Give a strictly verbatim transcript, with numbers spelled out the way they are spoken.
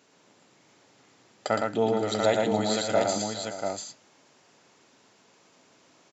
как долго ждать мой заказ